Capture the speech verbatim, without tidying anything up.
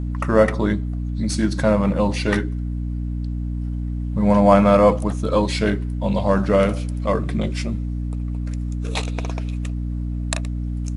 correctly. You can see it's kind of an L shape. We want to line that up with the L shape on the hard drive, our connection.